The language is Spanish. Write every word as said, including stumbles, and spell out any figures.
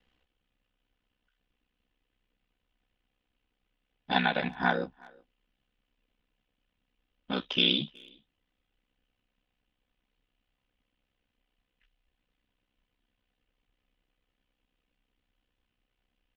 Anaranjado. Ok.